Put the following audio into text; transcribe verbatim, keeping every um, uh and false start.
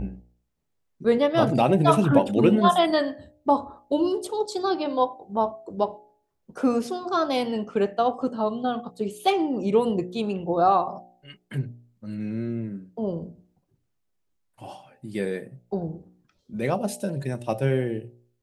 음. 나, 왜냐면 나는 근데 그냥 사실 그 막 모르는, 전날에는 막 엄청 진하게 막, 막, 막 그 순간에는 그랬다가 그 다음날은 갑자기 쌩 이런 느낌인 거야. 음, 어, 아, 이게 어. 내가 봤을 때는 그냥 다들